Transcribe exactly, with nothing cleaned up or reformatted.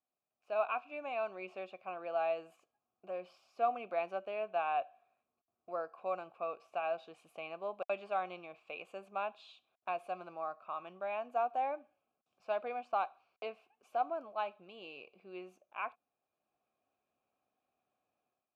So after doing my own research, I kind of realized there's so many brands out there that were quote-unquote stylishly sustainable, but just aren't in your face as much as some of the more common brands out there. So I pretty much thought, if someone like me who is act